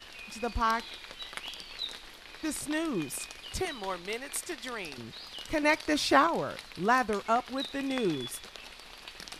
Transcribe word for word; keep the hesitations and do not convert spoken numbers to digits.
to the park. The snooze, ten more minutes to dream. Connect the shower, lather up with the news.